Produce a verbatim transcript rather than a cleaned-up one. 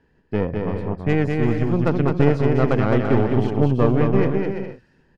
で、まあ、そのペース、自分たちのペースの中に相手を落とし込んだ上で、